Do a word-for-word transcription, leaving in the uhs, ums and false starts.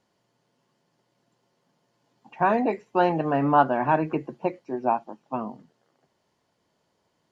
Trying to explain to my mother how to get the pictures off her phone.